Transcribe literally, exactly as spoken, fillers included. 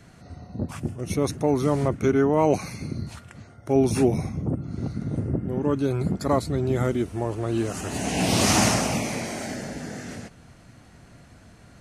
Вот сейчас ползем на перевал, ползу. Ну, вроде красный не горит, можно ехать.